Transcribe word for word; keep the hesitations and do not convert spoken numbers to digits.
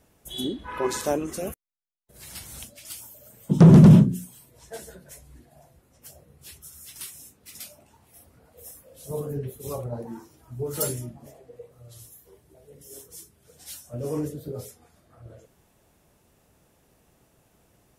कौन सा साइलेंस है? हेलो